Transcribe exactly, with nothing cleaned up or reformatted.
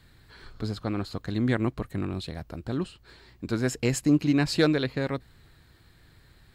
pues es cuando nos toca el invierno porque no nos llega tanta luz. Entonces, esta inclinación del eje de rotación